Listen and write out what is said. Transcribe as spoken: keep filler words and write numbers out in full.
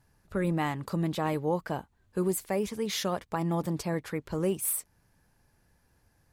Puri man Kumanjai Walker, who was fatally shot by Northern Territory Police.